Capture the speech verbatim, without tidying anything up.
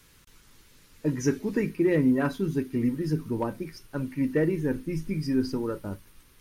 Executa i crea enllaços d'equilibris acrobàtics amb criteris artístics i de seguretat.